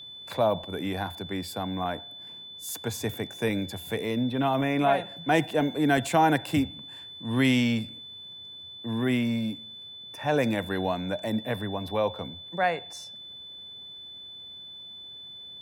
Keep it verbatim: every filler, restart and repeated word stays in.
club that you have to be some like specific thing to fit in. Do you know what I mean? Like right. make um, you know, trying to keep re re telling everyone that everyone's welcome. Right.